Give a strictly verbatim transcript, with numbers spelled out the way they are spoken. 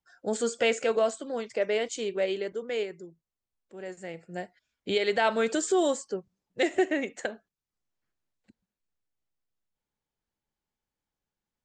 Um suspense que eu gosto muito, que é bem antigo, é Ilha do Medo, por exemplo, né? E ele dá muito susto. Então,